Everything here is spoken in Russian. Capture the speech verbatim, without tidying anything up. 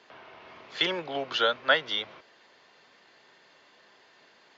фильм глубже найди